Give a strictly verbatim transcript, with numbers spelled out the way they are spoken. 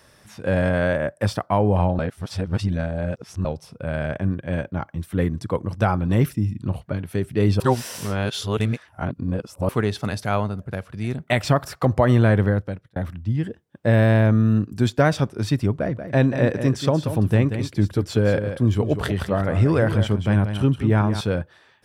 Uh, Esther Ouwehand heeft voor Basile sneld. Uh, en uh, nou, in het verleden natuurlijk ook nog Daan de Neef, die nog bij de V V D zat. Uh, sorry, uh, voor deze van Esther Ouwehand en de Partij voor de Dieren. Exact, campagneleider werd bij de Partij voor de Dieren. Um, dus daar zat, zit hij ook bij. En uh, het, het interessante van Denk is natuurlijk dat ze, toen ze opgericht waren, heel erg een soort bijna Trumpiaanse